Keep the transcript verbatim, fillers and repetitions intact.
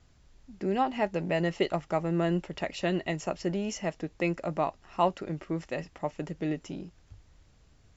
do not have the benefit of government protection and subsidies have to think about how to improve their profitability